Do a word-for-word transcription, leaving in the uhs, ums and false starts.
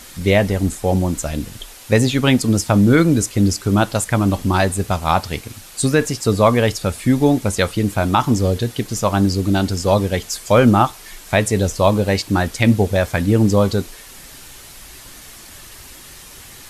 wer deren Vormund sein wird. Wer sich übrigens um das Vermögen des Kindes kümmert, das kann man nochmal separat regeln. Zusätzlich zur Sorgerechtsverfügung, was ihr auf jeden Fall machen solltet, gibt es auch eine sogenannte Sorgerechtsvollmacht, falls ihr das Sorgerecht mal temporär verlieren solltet.